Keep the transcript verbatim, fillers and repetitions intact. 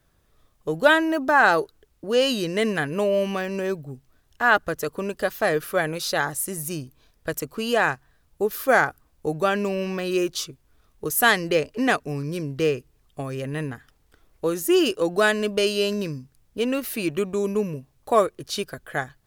Oguanneba a woeyi ne na ne nwoma no egu a pataku no kafa a efura no hyɛ ase dzii pataku yi a ofura ogua no nwoma yi ekyir osiandɛ na onnyim dɛ ɔyɛ ne na. Odzii oguanneba yi enyim, ne no fii dodow no mu kɔɔ ekyir kakra.